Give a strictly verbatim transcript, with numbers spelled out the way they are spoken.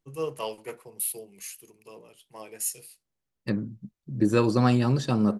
da dalga konusu olmuş durumdalar maalesef. E, bize o zaman yanlış anlattı.